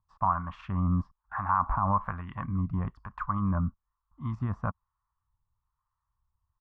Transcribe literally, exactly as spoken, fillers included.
via machines and how powerfully it mediates between them. Easier said